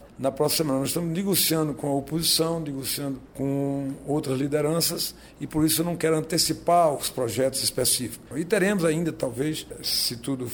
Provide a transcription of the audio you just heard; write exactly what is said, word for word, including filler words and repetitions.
Na próxima semana nós estamos negociando com a oposição, negociando com outras lideranças e por isso eu não quero antecipar os projetos específicos. E teremos ainda, talvez, se tudo